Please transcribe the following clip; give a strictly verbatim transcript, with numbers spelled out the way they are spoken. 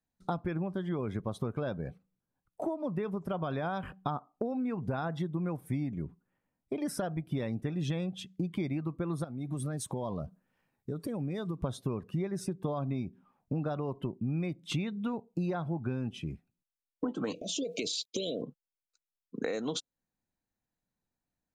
A pergunta de hoje, pastor Kleber. Como devo trabalhar a humildade do meu filho? Ele sabe que é inteligente e querido pelos amigos na escola. Eu tenho medo, pastor, que ele se torne um garoto metido e arrogante. Muito bem. A sua questão é, não